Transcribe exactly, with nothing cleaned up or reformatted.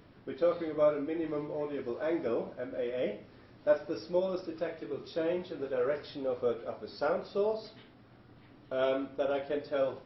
We're talking about a minimum audible angle, M A A. That's the smallest detectable change in the direction of a, of a sound source um, that I can tell